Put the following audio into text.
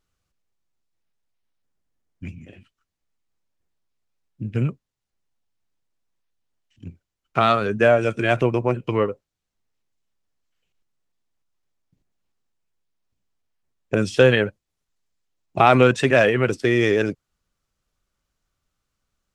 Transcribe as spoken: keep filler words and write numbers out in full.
Ah, ya, ya tenías todo puesto, ¿verdad? En serio. Ah, no, chica, ahí, pero sí, el